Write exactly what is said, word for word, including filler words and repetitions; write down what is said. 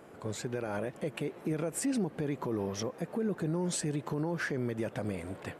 considerare è che il razzismo pericoloso è quello che non si riconosce immediatamente.